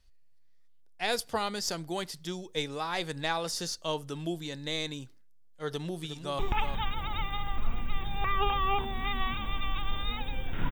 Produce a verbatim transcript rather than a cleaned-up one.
As promised, I'm going to do a live analysis of the movie A Nanny, or the movie. The movie uh, uh,